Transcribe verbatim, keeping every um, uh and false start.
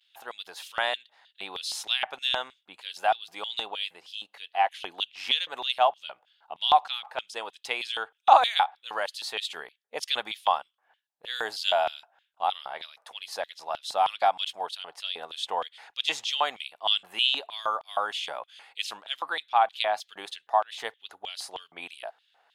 bathroom with his friend, and he was slapping them because that was the only way that he could actually legitimately help them. A mall cop comes in with a taser. Oh yeah, the rest is history. It's gonna be fun. There's, uh, I don't know, I got like twenty seconds left, so I don't got much more time to tell you another story. But just join me on The R R Show. It's from Evergreen Podcast, produced in partnership with Wessler Media.